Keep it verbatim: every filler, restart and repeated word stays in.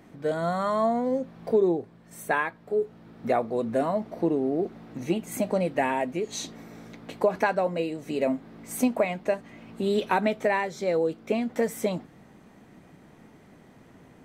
Algodão cru, saco de algodão cru, vinte e cinco unidades, que cortado ao meio viram cinquenta e a metragem é oitenta centímetros.